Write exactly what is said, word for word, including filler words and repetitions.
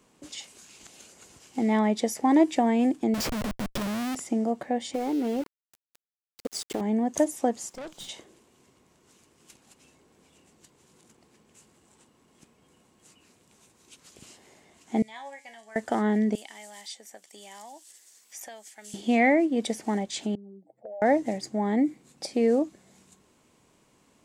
And now I just want to join into the beginning single crochet I made. Just join with a slip stitch. And now we're going to work on the eyelashes of the owl. So from here, you just want to chain four. There's one, two,